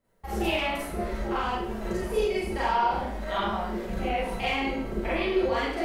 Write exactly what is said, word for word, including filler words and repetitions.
Yes, uh, to see this doll. Uh, yes, and I really wanted